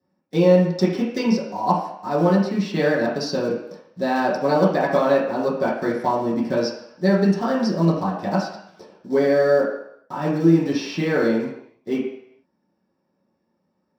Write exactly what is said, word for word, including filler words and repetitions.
And to kick things off, I wanted to share an episode that, when I look back on it, I look back very fondly because there have been times on the podcast where I really am just sharing a